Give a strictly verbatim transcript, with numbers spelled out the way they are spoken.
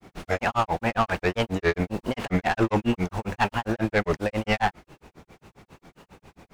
ไม่ออกไม่ออกจะเย็นเย็นเนี่ยทำไมอารมณ์เหมือนคนคันทันเล่นไปหมดเลยเนี่ย